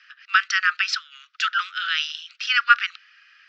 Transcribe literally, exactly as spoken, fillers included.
มันจะนำไปสู่จุดลงเอยที่เรียกว่าเป็น